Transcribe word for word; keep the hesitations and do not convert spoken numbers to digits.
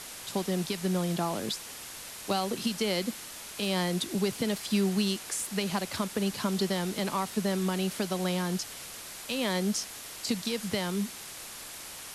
told him, give the million dollars. Well, he did. And within a few weeks, they had a company come to them and offer them money for the land and to give them